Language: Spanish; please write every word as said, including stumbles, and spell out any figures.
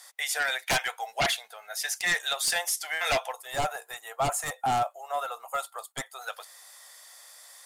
e hicieron el cambio con Washington. Así es que los Saints tuvieron la oportunidad de, de llevarse a uno de los mejores prospectos de la posición.